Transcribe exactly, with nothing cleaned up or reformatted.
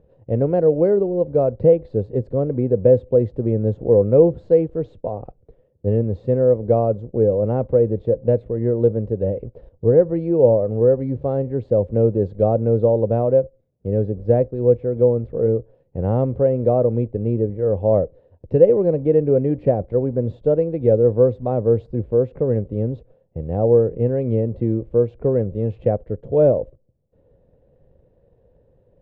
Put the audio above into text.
And no matter where the will of God takes us, it's going to be the best place to be in this world. No safer spot than in the center of God's will. And I pray that that's where you're living today. Wherever you are and wherever you find yourself, know this: God knows all about it. He knows exactly what you're going through. And I'm praying God will meet the need of your heart. Today we're going to get into a new chapter. We've been studying together verse by verse through First Corinthians. And now we're entering into First Corinthians chapter twelve.